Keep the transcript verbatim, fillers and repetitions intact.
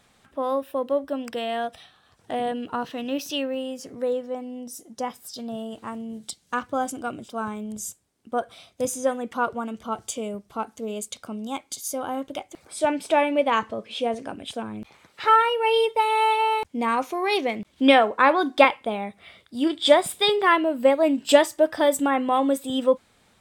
Paul for Bubblegum Girl um, of her new series, Raven's Destiny, and Apple hasn't got much lines, but this is only part one and part two. Part three is to come yet, so I hope I get through. So I'm starting with Apple, because she hasn't got much lines. Hi, Raven! Now for Raven. No, I will get there. You just think I'm a villain just because my mom was the evil...